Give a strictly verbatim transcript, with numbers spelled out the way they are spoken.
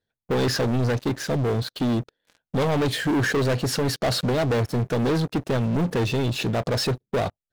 conheço alguns aqui que são bons, que normalmente os shows aqui são espaços bem abertos, então mesmo que tenha muita gente, dá para circular.